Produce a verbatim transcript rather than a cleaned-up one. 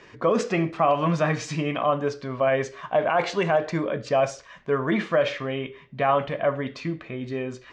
ghosting problems I've seen on this device, I've actually had to adjust the refresh rate down to every two pages.